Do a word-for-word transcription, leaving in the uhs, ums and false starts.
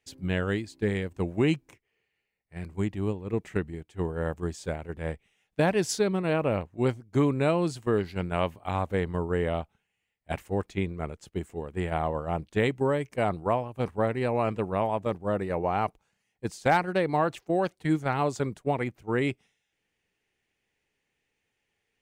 It's Mary's Day of the Week, and we do a little tribute to her every Saturday. That is Simonetta with Gounod's version of Ave Maria at fourteen minutes before the hour on Daybreak on Relevant Radio and the Relevant Radio app. It's Saturday, March fourth, two thousand twenty-three.